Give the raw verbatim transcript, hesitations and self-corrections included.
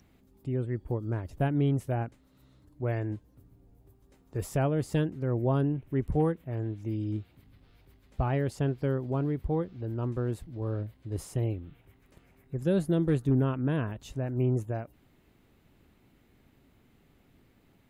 deals report match. That means that when the seller sent their one report and the buyer sent their one report, the numbers were the same. If those numbers do not match, that means that